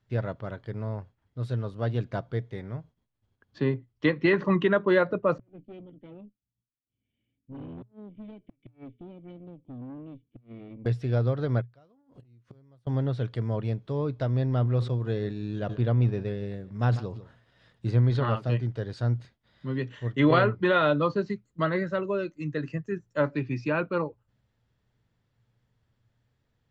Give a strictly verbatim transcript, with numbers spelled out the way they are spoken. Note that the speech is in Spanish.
tierra para que no, no se nos vaya el tapete, ¿no? Sí. ¿Tienes con quién apoyarte para hacer esto de mercado? No, fíjate que estoy hablando con un este, investigador de mercado y fue más o menos el que me orientó y también me habló sobre el- la pirámide de Maslow y se me hizo Ah, bastante ok. interesante Muy bien. Igual, porque mira, no sé si manejes algo de inteligencia artificial, pero